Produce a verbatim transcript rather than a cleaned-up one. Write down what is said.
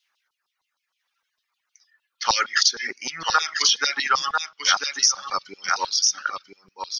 تاریخچه این هنر پشت در ایران در صفویان باز